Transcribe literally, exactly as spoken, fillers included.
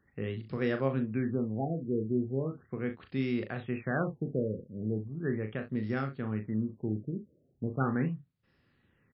Euh, il pourrait y avoir une deuxième vague déjà qui pourrait coûter assez cher. On l'a dit, il y a quatre milliards qui ont été mis de côté, mais quand même.